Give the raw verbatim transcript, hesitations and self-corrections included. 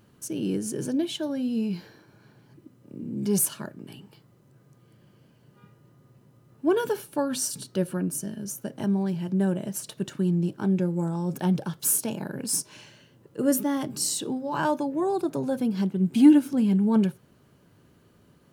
sees is initially disheartening. One of the first differences that Emily had noticed between the underworld and upstairs was that while the world of the living had been beautifully and wonderful,